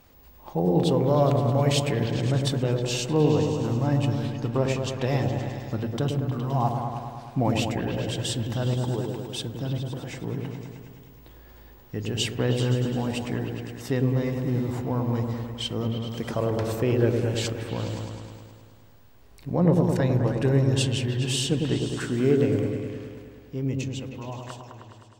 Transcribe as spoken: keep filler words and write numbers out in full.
Holds a lot of moisture and lets it out slowly. It reminds you that the brush is damp, but it doesn't drop moisture as a synthetic would, synthetic brush would. It just spreads out the moisture thinly, uniformly, so that the color will fade out nicely for you. The wonderful thing about doing this is you're just simply creating images of rocks.